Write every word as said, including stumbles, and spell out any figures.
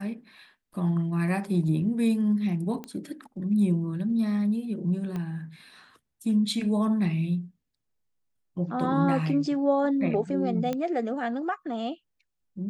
Đấy. Còn ngoài ra thì diễn viên Hàn Quốc chị thích cũng nhiều người lắm nha, ví dụ như là Kim Ji Won này, một tượng Ờ, Kim đài Ji Won, đẹp bộ phim gần luôn. đây nhất là Nữ hoàng nước mắt nè.